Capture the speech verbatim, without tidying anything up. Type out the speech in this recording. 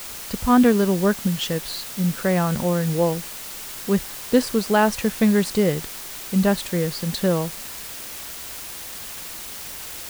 to ponder little workmanships in crayon or in wool. With this was last her fingers did, industrious until